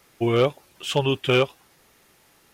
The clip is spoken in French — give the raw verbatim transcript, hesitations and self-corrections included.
Bauer, son auteur.